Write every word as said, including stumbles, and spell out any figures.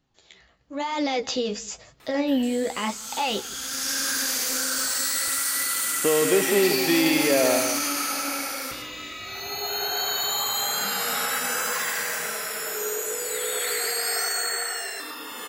Relatives, N U S A. So this is the uh,